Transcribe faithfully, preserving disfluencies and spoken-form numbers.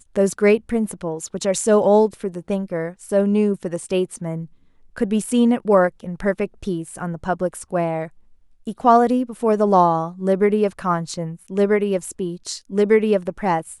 those great principles which are so old for the thinker, so new for the statesman, could be seen at work in perfect peace on the public square. Equality before the law, liberty of conscience, liberty of speech, liberty of the press,